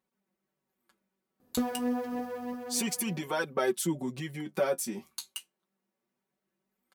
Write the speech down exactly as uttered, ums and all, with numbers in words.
sixty divided by two go give you thirty.